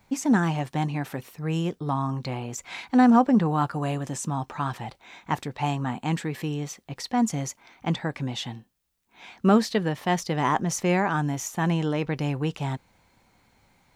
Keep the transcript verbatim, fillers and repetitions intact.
Lisa and I have been here for three long days, and I'm hoping to walk away with a small profit after paying my entry fees, expenses, and her commission. Most of the festive atmosphere on this sunny Labor Day weekend